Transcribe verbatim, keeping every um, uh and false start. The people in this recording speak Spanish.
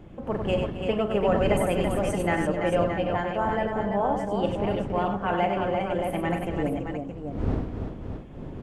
porque tengo que volver a seguir cocinando, pero me encantó hablar con vos y espero que podamos hablar en la semana que viene.